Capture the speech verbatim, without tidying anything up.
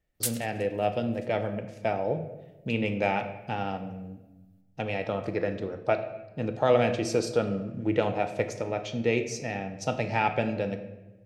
two thousand eleven, the government fell, meaning that, um, I mean, I don't have to get into it, but in the parliamentary system, we don't have fixed election dates, and something happened and the